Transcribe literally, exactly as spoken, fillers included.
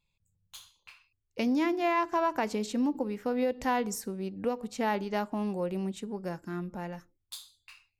Ennyanja ya Kabaka kye kimu ku bifo by'otalisubiddwa kukyalirako ng'oli mu kibuga Kampala.